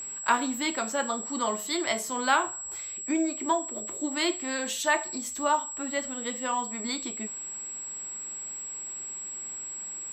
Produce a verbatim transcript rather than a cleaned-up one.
arriver comme ça d'un coup dans le film, elles sont là uniquement pour prouver que chaque histoire peut être une référence biblique et que